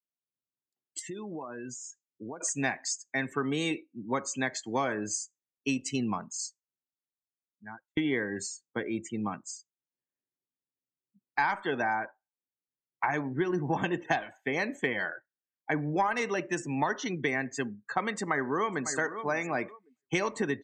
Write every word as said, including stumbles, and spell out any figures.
Two was, what's next? And for me, what's next was eighteen months. Not two years, but eighteen months. After that, I really wanted that fanfare. I wanted like this marching band to come into my room and start playing like Hail to the